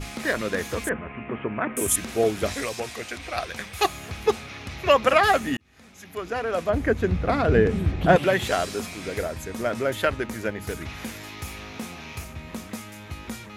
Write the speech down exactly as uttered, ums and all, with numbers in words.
e hanno detto ok, ma tutto sommato si può usare la banca centrale. Ma bravi, si può usare la banca centrale. Eh, Blanchard, scusa, grazie, Blanchard e Pisani Ferry.